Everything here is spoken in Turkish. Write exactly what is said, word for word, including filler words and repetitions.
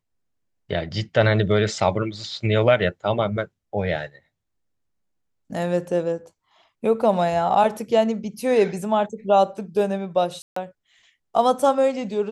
Ya cidden hani böyle sabrımızı sınıyorlar ya, tamamen o yani. Evet, evet. Yok ama ya artık yani bitiyor ya, bizim artık rahatlık dönemi başlar. Ama tam öyle diyoruz.